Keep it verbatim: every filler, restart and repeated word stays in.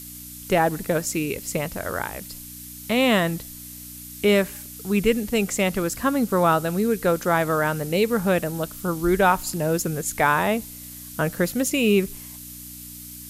Dad would go see if Santa arrived. And if we didn't think Santa was coming for a while, then we would go drive around the neighborhood and look for Rudolph's nose in the sky on Christmas Eve.